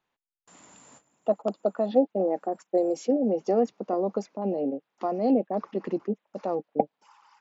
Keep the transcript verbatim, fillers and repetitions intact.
Так вот покажите мне, как своими силами сделать потолок из панелей. Панели как прикрепить к потолку.